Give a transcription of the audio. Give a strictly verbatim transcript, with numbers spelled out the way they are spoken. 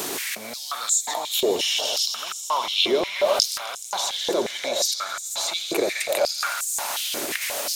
Nada se confós amb una religió, una secta budista sincrètica.